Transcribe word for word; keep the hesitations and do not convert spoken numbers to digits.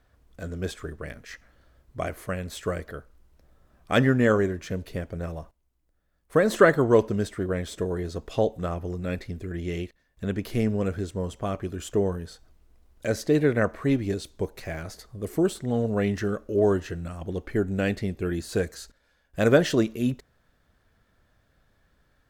and the Mystery Ranch by Fran Stryker. I'm your narrator, Jim Campanella. Fran Stryker wrote The Mystery Ranch story as a pulp novel in nineteen thirty-eight, and it became one of his most popular stories. As stated in our previous bookcast, the first Lone Ranger origin novel appeared in nineteen thirty-six, and eventually eight